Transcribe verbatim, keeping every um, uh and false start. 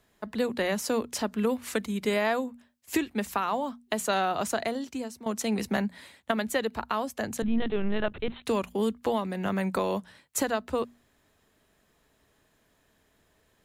jeg blev, da jeg så Tableau, fordi det er jo fyldt med farver, altså, og så alle de her små ting, hvis man, når man ser det på afstand, så ligner det jo netop et stort rodet bord, men når man går tættere på,